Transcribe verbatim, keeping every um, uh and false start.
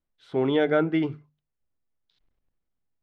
Sonia Gandhi,